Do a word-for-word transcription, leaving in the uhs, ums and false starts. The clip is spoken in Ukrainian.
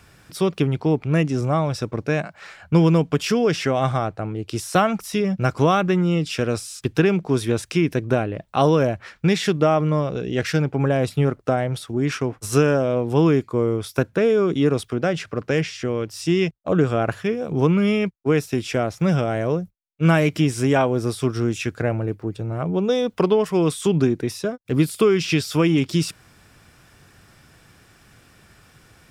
відсотків ніколи б не дізналося про те, ну воно почуло, що ага, там якісь санкції накладені через підтримку, зв'язки і так далі. Але нещодавно, якщо я не помиляюсь, New York Times вийшов з великою статтею і розповідаючи про те, що ці олігархи, вони весь цей час не гаяли на якісь заяви, засуджуючи Кремль і Путіна, вони продовжували судитися, відстоюючи свої якісь